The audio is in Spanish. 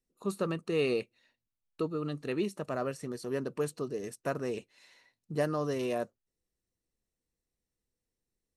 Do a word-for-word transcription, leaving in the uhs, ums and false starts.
Justamente tuve una entrevista para ver si me subían de puesto de estar de, ya no de